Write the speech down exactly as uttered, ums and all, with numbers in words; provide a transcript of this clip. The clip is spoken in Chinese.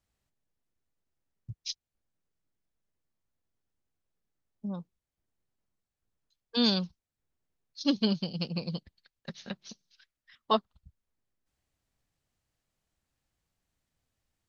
嗯嗯，我